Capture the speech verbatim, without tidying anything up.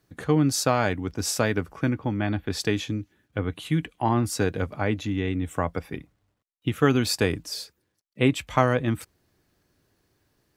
coincide with the site of clinical manifestation of acute onset of I G A nephropathy. He further states, H. para